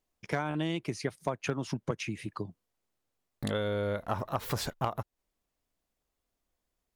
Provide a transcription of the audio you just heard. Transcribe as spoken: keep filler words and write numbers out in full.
cane che si affacciano sul Pacifico. Eh, aff- aff-